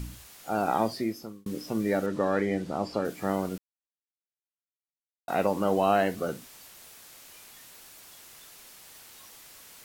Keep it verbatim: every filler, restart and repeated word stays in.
uh, I'll see some some of the other Guardians. I'll start throwing. I don't know why, but